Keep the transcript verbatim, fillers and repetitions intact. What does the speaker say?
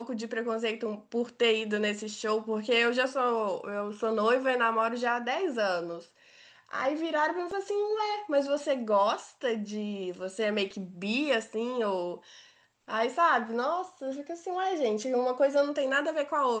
pouco de preconceito por ter ido nesse show, porque eu já sou, eu sou noiva e namoro já há dez anos. Aí viraram pra mim e falaram assim, ué, mas você gosta de... Você é meio que bi, assim, ou... Aí, sabe, nossa, fica assim, ué, gente, uma coisa não tem nada a ver com a outra.